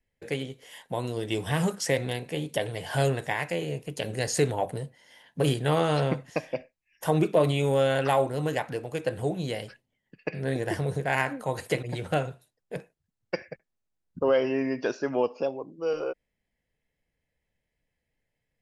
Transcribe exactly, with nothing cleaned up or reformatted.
cái mọi người đều háo hức xem cái trận này hơn là cả cái cái trận xê một nữa, bởi vì nó không biết bao nhiêu ờ, lâu nữa mới gặp được một cái tình huống như vậy, nên người ta người ta coi cái trận này nhiều hơn. Hôm nay trận xê một xem vẫn ờ,